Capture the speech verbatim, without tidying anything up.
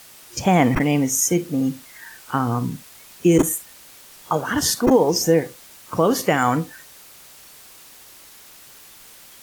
ten, her name is Sydney, um, is a lot of schools, they're closed down.